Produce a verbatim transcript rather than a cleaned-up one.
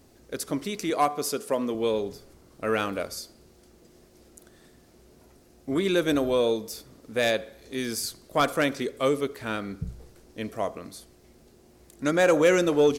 It's completely opposite from the world around us. We live in a world that is, quite frankly, overcome in problems. No matter where in the world